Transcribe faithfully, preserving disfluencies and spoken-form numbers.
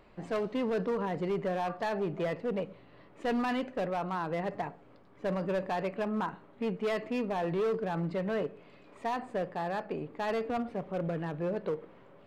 સૌથી વધુ હાજરી ધરાવતા વિદ્યાર્થીઓને સન્માનિત કરવામાં આવ્યા હતા। સમગ્ર કાર્યક્રમમાં વિદ્યાર્થી વાલીઓ ગ્રામજનોએ સાથ સહકાર આપી કાર્યક્રમ સફળ બનાવ્યો હતો।